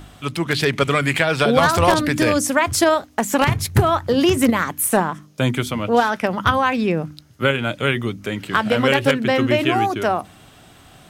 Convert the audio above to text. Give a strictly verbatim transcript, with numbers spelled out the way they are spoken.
Tu che sei padrone di casa, il nostro ospite. Welcome to Srečko, Srečko Lisinec. Thank you so much. Welcome. How are you? Very nice, very good, thank you. Abbiamo I'm dato il benvenuto.